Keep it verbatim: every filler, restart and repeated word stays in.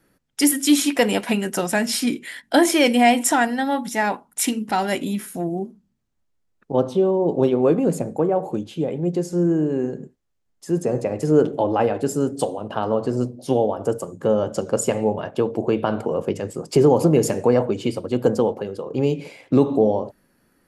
就是继续跟你的朋友走上去，而且你还穿那么比较轻薄的衣服。我就我也我也没有想过要回去啊，因为就是就是怎样讲呢，就是我来了，就是走完它咯，就是做完这整个整个项目嘛，就不会半途而废这样子。其实我是没有想过要回去什么，就跟着我朋友走，因为如果